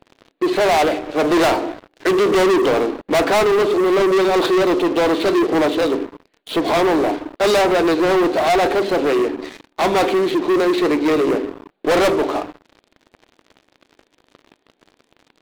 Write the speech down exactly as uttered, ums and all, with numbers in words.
isagaa leh rabbigaa ciduu doonuu dooran maa kaanuu nasru lahum iyaga alkhiyaratu doorashadii xulashadu subxaan allah allah baa nazaha watacaala ka sarreeya camaa kii yushrikuuna ay sharig yeelayaan wa rabbuka